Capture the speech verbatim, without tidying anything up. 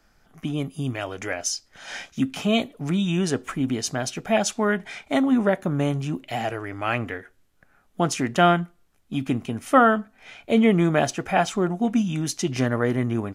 be an email address. You can't reuse a previous master password, and we recommend you add a reminder. Once you're done, you can confirm, and your new master password will be used to generate a new one.